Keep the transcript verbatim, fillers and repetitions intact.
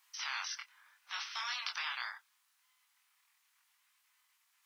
Task: the Find banner.